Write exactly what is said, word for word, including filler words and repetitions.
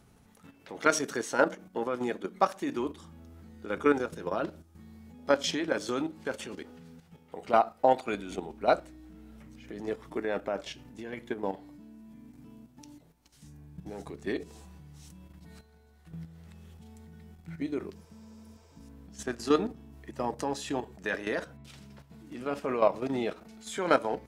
Donc là, c'est très simple. On va venir de part et d'autre de la colonne vertébrale patcher la zone perturbée. Donc là, entre les deux omoplates, je vais venir coller un patch directement d'un côté, puis de l'autre. Cette zone est en tension derrière. Il va falloir venir sur l'avant